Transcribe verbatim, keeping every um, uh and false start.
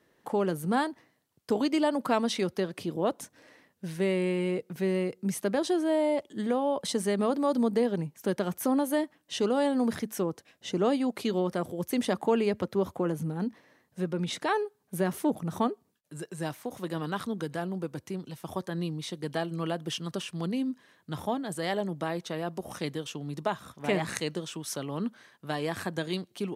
כל הזמן, תורידי לנו כמה שיותר קירות, ו, ומסתבר שזה לא, שזה מאוד מאוד מודרני, זאת אומרת הרצון הזה שלא יהיה לנו מחיצות, שלא יהיו קירות, אנחנו רוצים שהכל יהיה פתוח כל הזמן, ובמשכן זה הפוך, נכון? זה, זה הפוך, וגם אנחנו גדלנו בבתים, לפחות אני, מי שגדל נולד בשנות ה-שמונים, נכון? אז היה לנו בית שהיה בו חדר שהוא מטבח, והיה כן. חדר שהוא סלון, והיה חדרים, כאילו